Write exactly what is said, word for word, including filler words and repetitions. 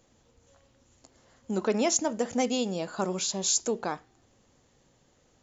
ну конечно вдохновение хорошая штука